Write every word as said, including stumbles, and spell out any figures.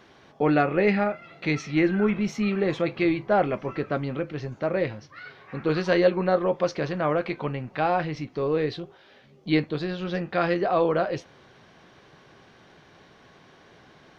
o la reja, que si es muy visible, eso hay que evitarla porque también representa rejas. Entonces hay algunas ropas que hacen ahora que con encajes y todo eso, y entonces esos encajes ahora